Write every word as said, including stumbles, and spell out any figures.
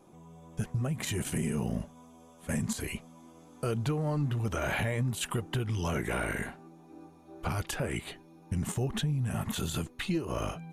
that makes you feel fancy. Adorned with a hand-scripted logo. Partake in fourteen ounces of pure